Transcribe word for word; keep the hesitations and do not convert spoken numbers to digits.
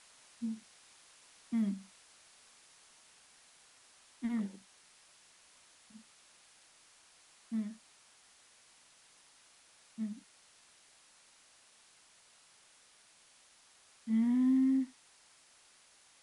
うん。うん。うん。うん。うん。うーん。